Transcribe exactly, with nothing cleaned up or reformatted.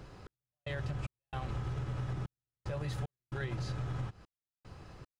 air temperature down to at least forty degrees.